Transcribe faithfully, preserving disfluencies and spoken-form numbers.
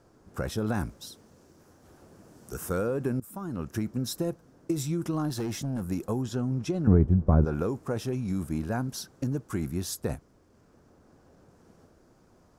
pressure lamps. The third and final treatment step is utilization of the ozone generated by the low-pressure U V lamps in the previous step.